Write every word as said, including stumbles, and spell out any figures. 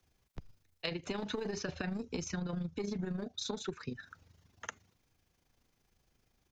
Elle était entourée de sa famille et s'est endormie paisiblement, sans souffrir.